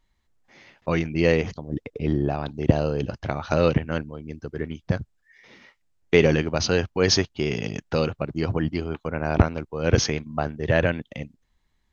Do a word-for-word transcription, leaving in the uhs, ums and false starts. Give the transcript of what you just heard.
Hoy en día es como el, el abanderado de los trabajadores, ¿no? El movimiento peronista. Pero lo que pasó después es que todos los partidos políticos que fueron agarrando el poder se embanderaron en